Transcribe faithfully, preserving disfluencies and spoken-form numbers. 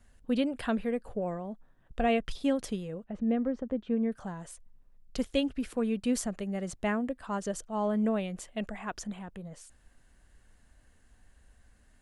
We didn't come here to quarrel, but I appeal to you, as members of the junior class, to think before you do something that is bound to cause us all annoyance and perhaps unhappiness.